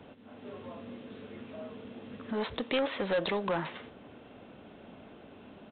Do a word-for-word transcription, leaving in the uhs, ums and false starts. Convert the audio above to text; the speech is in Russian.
Заступился за друга.